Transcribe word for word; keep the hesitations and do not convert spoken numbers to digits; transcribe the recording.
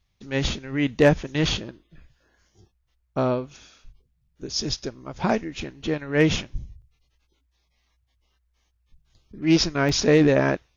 redefinition of the system of hydrogen generation. The reason I say that